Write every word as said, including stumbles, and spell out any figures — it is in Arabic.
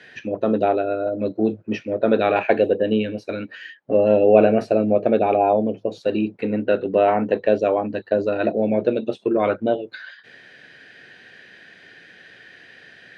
مش مُعتمد على مجهود، مش مُعتمد على حاجة بدنية مثلًا آآ ولا مثلًا مُعتمد على عوامل خاصة ليك إن أنت تبقى عندك كذا وعندك كذا، لأ هو مُعتمد بس كُلّه على دماغك.